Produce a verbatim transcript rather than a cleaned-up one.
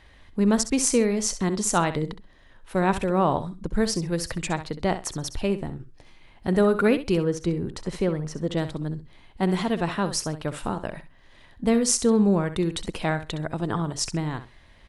We must be serious and decided, for after all, the person who has contracted debts must pay them, and though a great deal is due to the feelings of the gentleman and the head of a house like your father, there is still more due to the character of an honest man.